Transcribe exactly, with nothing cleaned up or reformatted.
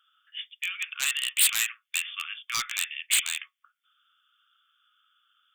Ist irgendeine Entscheidung besser als gar keine Entscheidung?